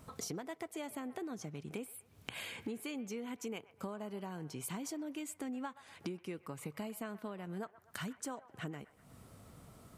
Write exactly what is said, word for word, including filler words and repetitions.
島田克也さんとのおしゃべりです。にせんじゅうはちねんコーラルラウンジ最初のゲストには琉球湖世界遺産フォーラムの会長花井